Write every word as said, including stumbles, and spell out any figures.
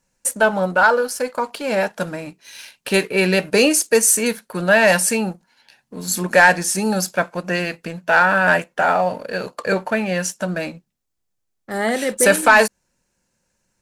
Esse da mandala eu sei qual que é também, que ele é bem específico, né, assim, os lugarzinhos para poder pintar e tal, eu eu conheço também. É, ele é Você bem. faz